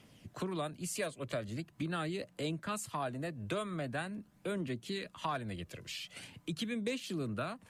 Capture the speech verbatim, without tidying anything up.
kurulan İSİAD Otelcilik binayı enkaz haline dönmeden önceki haline getirmiş. iki bin beş yılında